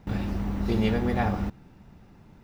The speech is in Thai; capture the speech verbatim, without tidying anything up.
ปีนี้ไม่ได้ว่ะ